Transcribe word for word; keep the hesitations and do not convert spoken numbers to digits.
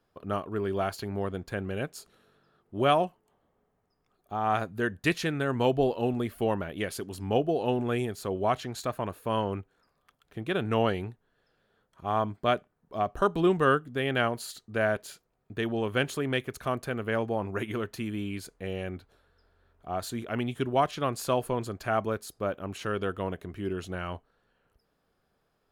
not really lasting more than ten minutes. Well, uh, they're ditching their mobile-only format. Yes, it was mobile-only, and so watching stuff on a phone can get annoying. Um, but uh, per Bloomberg, they announced that they will eventually make its content available on regular T Vs, and uh, so, I mean, you could watch it on cell phones and tablets, but I'm sure they're going to computers now.